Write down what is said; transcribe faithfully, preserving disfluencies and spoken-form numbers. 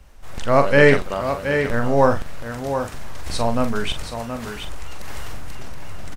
Oh, hey, oh, hey, there are more, there are more. It's all numbers, it's all numbers.